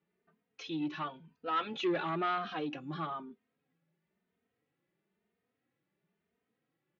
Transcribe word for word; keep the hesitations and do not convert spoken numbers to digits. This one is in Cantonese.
蹄騰攬住阿媽係咁喊